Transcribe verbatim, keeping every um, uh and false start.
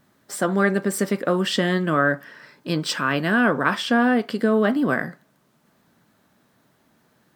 somewhere in the Pacific Ocean or in China or Russia. It could go anywhere.